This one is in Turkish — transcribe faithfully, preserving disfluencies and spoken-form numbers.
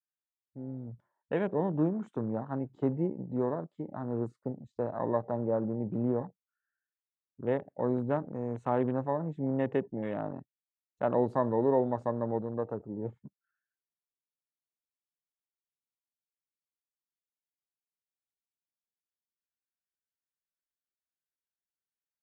Hımm. Evet, onu duymuştum ya. Hani, kedi diyorlar ki, hani, rızkın, işte, Allah'tan geldiğini biliyor ve o yüzden, eee, sahibine falan hiç minnet etmiyor yani. Sen olsan da olur, olmasan da modunda takılıyor.